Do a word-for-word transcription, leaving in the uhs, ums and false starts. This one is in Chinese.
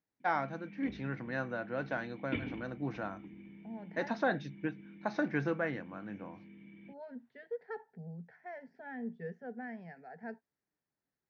啊，它的剧情是什么样子啊？主要讲一个关于什么样的故事啊？哦，哎，他它算角角，它算角色扮演吗？那种？我觉得它不太算角色扮演吧，它